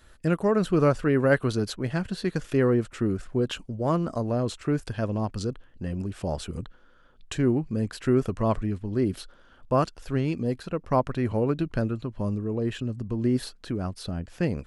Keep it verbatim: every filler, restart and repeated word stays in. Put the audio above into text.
In accordance with our three requisites, we have to seek a theory of truth which, one, allows truth to have an opposite, namely falsehood, two, makes truth a property of beliefs, but three, makes it a property wholly dependent upon the relation of the beliefs to outside things.